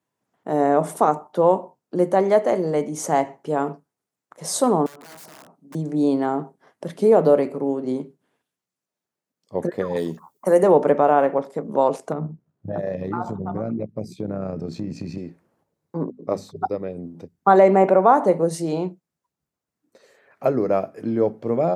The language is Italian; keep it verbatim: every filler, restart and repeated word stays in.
Ehm, ho fatto le tagliatelle di seppia, che sono una cosa divina, perché io adoro i crudi. Te le devo Okay. te le devo preparare qualche volta. Eh, io sono un grande appassionato, sì, sì, sì, Mh. assolutamente. Ma le hai mai provate così? Allora, le ho prova